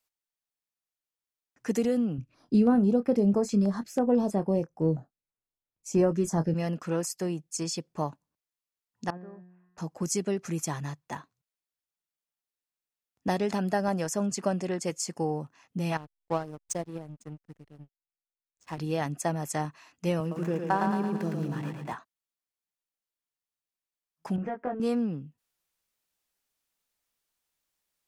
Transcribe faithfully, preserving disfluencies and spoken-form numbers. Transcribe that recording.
그들은 이왕 이렇게 된 것이니 합석을 하자고 했고 지역이 작으면 그럴 수도 있지 싶어 나도 더 고집을 부리지 않았다. 나를 담당한 여성 직원들을 제치고 내 앞과 옆자리에 앉은 그들은 자리에 앉자마자 내 얼굴을 빤히 보더니 말했다. 공 작가님,